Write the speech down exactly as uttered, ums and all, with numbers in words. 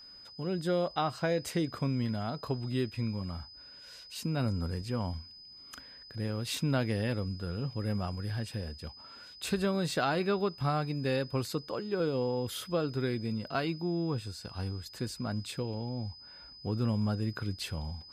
오늘 저 아하의 Take On Me나 거북이의 빙고나 신나는 노래죠. 그래요. 신나게 여러분들 올해 마무리 하셔야죠. 최정은 씨, 아이가 곧 방학인데 벌써 떨려요. 수발 들어야 되니 아이고 하셨어요. 아이고 스트레스 많죠. 모든 엄마들이 그렇죠.